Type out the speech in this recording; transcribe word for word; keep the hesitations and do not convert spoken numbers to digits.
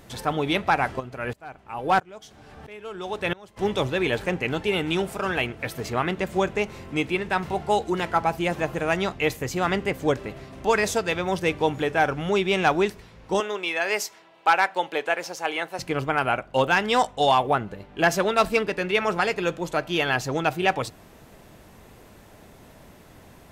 Está muy bien para contrarrestar a Warlocks, pero luego tenemos puntos débiles, gente. No tiene ni un frontline excesivamente fuerte, ni tiene tampoco una capacidad de hacer daño excesivamente fuerte. Por eso debemos de completar muy bien la build con unidades para completar esas alianzas que nos van a dar o daño o aguante. La segunda opción que tendríamos, ¿vale? Que lo he puesto aquí en la segunda fila, pues